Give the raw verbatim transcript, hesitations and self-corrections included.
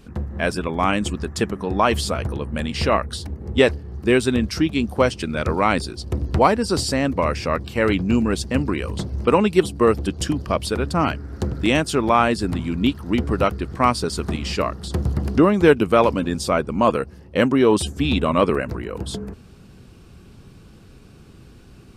as it aligns with the typical life cycle of many sharks. Yet, there's an intriguing question that arises. Why does a sandbar shark carry numerous embryos, but only gives birth to two pups at a time? The answer lies in the unique reproductive process of these sharks. During their development inside the mother, embryos feed on other embryos.